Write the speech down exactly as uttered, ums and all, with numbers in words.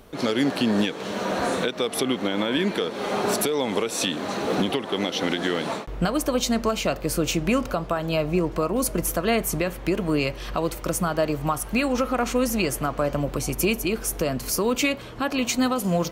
На рынке нет. Это абсолютная новинка в целом в России, не только в нашем регионе. На выставочной площадке Сочи Билд компания Вилперус представляет себя впервые. А вот в Краснодаре и в Москве уже хорошо известно, поэтому посетить их стенд в Сочи – отличная возможность.